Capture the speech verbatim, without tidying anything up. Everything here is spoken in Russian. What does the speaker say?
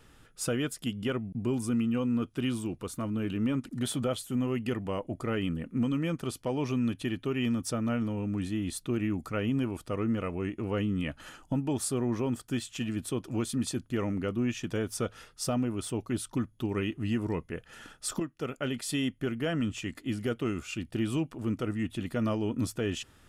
Советский герб был заменен на трезуб, основной элемент государственного герба Украины. Монумент расположен на территории Национального музея истории Украины во Второй мировой войне. Он был сооружен в тысяча девятьсот восемьдесят первом году и считается самой высокой скульптурой в Европе. Скульптор Алексей Пергаменщик, изготовивший трезуб, в интервью телеканалу «Настоящий